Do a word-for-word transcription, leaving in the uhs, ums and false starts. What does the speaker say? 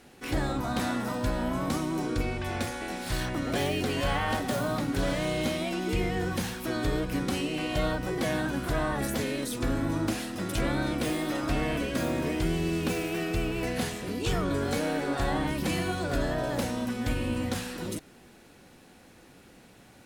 Come on home, baby, I don't blame you for looking me up and down across this room. I'm drunk and I'm ready to leave. You look like you love me.